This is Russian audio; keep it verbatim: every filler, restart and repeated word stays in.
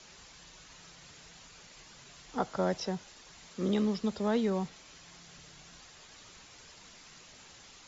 А Катя? Мне нужно твое.